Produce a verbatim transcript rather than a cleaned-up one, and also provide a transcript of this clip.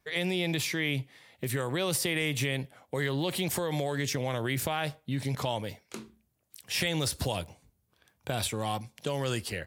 you're in the industry, if you're a real estate agent, or you're looking for a mortgage and want to refi, you can call me. Shameless plug. Pastor Rob, don't really care.